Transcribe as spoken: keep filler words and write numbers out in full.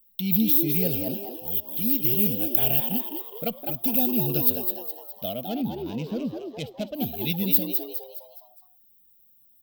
TV सिरियलहरू यति धेरै नकारात्मक र प्रतिगामी हुँदछन्, तर पनि मानिसहरू त्यस्ता पनि हेरिदिन्छन्।